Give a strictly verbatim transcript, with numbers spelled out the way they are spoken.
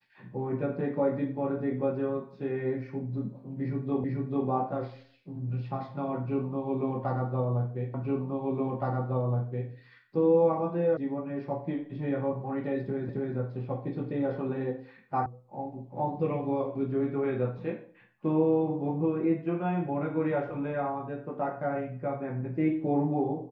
ওইটাতে কয়েকদিন পরে দেখবা যে হচ্ছে শুদ্ধ বিশুদ্ধ বিশুদ্ধ বাতাস শ্বাস নেওয়ার জন্য হলো টাকা দেওয়া লাগবে জন্য হলো টাকা দেওয়া লাগবে। তো আমাদের জীবনে সবকিছুই এখন মনিটাইজড হয়ে হয়ে যাচ্ছে, সবকিছুতেই আসলে টাকা অন্তরঙ্গ জড়িত হয়ে যাচ্ছে। তো বন্ধু, এর জন্য আমি মনে করি আসলে আমাদের তো টাকা ইনকাম এমনিতেই করব,